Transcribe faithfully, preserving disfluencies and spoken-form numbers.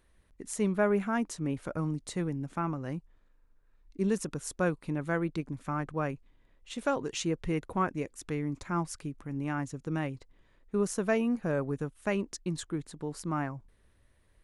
It seemed very high to me for only two in the family. Elizabeth spoke in a very dignified way. She felt that she appeared quite the experienced housekeeper in the eyes of the maid, who was surveying her with a faint, inscrutable smile.